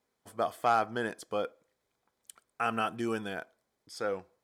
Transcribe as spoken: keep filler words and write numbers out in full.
about five minutes, but I'm not doing that. So